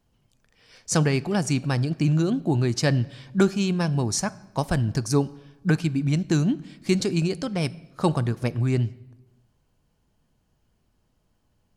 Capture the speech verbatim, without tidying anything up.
Song đây cũng là dịp mà những tín ngưỡng của người Trần đôi khi mang màu sắc có phần thực dụng, đôi khi bị biến tướng, khiến cho ý nghĩa tốt đẹp không còn được vẹn nguyên.